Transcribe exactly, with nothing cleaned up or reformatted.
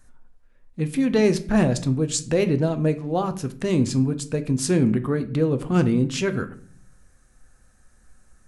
A few days passed in which they did not make lots of things in which they consumed a great deal of honey and sugar.